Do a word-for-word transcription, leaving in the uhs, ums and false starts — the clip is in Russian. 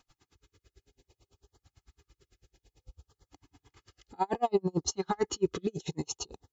оральный психотип личности